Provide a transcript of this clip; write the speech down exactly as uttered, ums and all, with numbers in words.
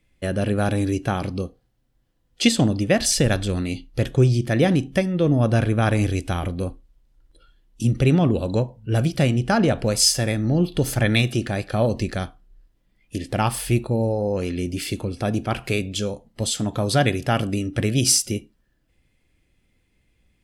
ad arrivare in ritardo. Ci sono diverse ragioni per cui gli italiani tendono ad arrivare in ritardo. In primo luogo, la vita in Italia può essere molto frenetica e caotica. Il traffico e le difficoltà di parcheggio possono causare ritardi imprevisti.